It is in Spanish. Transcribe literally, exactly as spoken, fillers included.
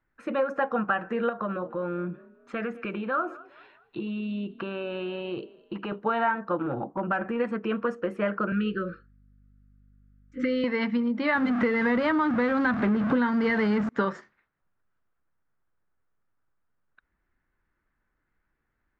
Sí me gusta compartirlo como con seres queridos y que, y que puedan como compartir ese tiempo especial conmigo. Sí, definitivamente deberíamos ver una película un día de estos.